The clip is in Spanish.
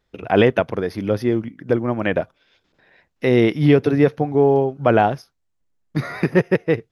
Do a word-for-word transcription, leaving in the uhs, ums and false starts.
aleta, por decirlo así de, de alguna manera. Eh, y otros días pongo baladas.